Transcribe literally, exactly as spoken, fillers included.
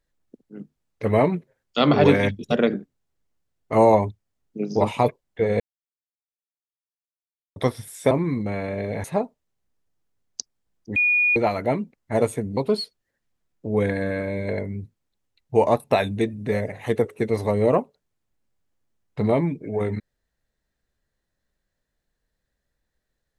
تمام. اهم حاجه و الفيش بيتحرك ده. اه بالظبط. وحط بطاطس السم آه، هرسها كده على جنب، هرس البطاطس و... وقطع البيض حتت كده صغيرة. تمام.